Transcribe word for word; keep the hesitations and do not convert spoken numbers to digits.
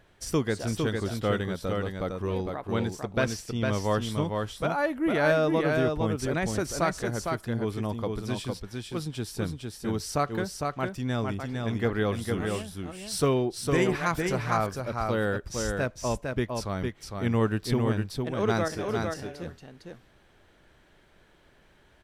Still gets Zinchenko starting at that left back role when it's the best team of Arsenal. But I agree, a lot of their points. And I said Saka had fifteen goals in all competitions. It wasn't just him. It was Saka, Martinelli, and Gabriel Jesus. So they have to have a player step up big time in order to win. And Odegaard, Odegaard had ten too.